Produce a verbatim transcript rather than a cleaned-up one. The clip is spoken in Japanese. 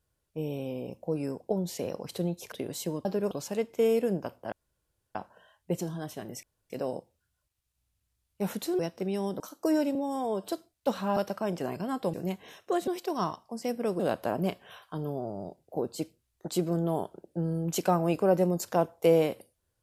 えー、こういう音声を人に聞くという仕事、ハードルをされているんだったら別の話なんですけど、いや普通のやってみようと書くよりもちょっとハードルが高いんじゃないかなと思うよね。文字の人が音声ブログだったらね、あのこうじ自分の、うん、時間をいくらでも使って